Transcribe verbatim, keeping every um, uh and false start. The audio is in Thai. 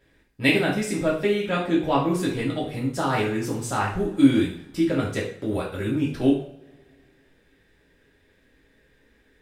ในขณะที่ sympathy ครับคือความรู้สึกเห็นอกเห็นใจหรือสงสารผู้อื่นที่กำลังเจ็บปวดหรือมีทุกข์